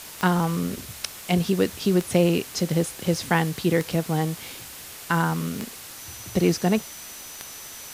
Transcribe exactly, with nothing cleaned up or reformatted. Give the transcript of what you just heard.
um, and he would he would say to his his friend Peter Kivlin um, that he was going to